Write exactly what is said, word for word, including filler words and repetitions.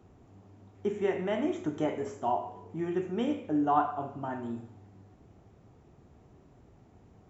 If you had managed to get the stock you would have made a lot of money